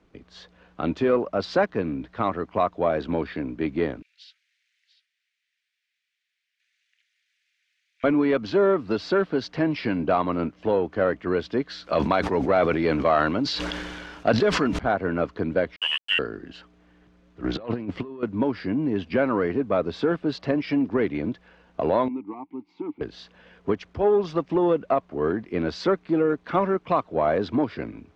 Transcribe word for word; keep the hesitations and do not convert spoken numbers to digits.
until a second counterclockwise motion begins. When we observe the surface tension dominant flow characteristics of microgravity environments, a different pattern of convection occurs. The resulting fluid motion is generated by the surface tension gradient along the droplet surface, which pulls the fluid upward in a circular counterclockwise motion.